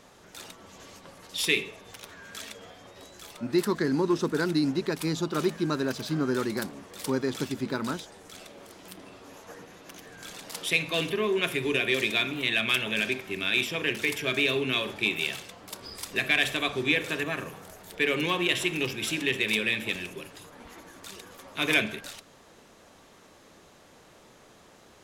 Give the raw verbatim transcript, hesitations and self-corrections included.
Sí. Dijo que el modus operandi indica que es otra víctima del asesino del origami. ¿Puede especificar más? Se encontró una figura de origami en la mano de la víctima y sobre el pecho había una orquídea. La cara estaba cubierta de barro, pero no había signos visibles de violencia en el cuerpo. Adelante.